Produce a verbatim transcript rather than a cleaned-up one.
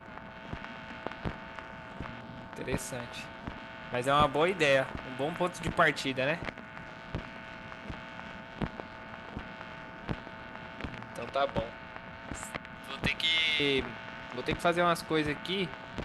Interessante. Mas é uma boa ideia. Um bom ponto de partida, né? Então tá bom. Vou ter que... Vou ter que fazer umas coisas aqui.